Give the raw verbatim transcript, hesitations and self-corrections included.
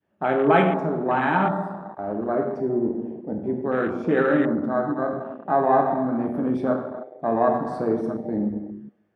I like to laugh. I like to, when people are sharing and talking about, I'll often, when they finish up, I'll often say something